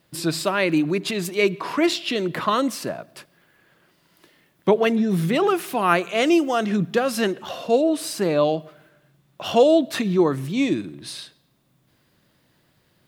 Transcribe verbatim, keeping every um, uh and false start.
society, which is a Christian concept. But when you vilify anyone who doesn't wholesale hold to your views,